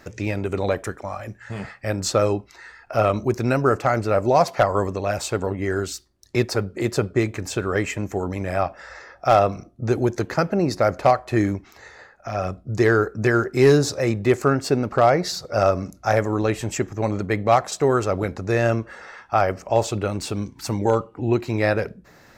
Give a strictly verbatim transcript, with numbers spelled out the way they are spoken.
at the end of an electric line. Hmm. And so um, with the number of times that I've lost power over the last several years, it's a it's a big consideration for me now. Um, that with the companies that I've talked to, uh, there there is a difference in the price. Um, I have a relationship with one of the big box stores. I went to them. I've also done some some work looking at it.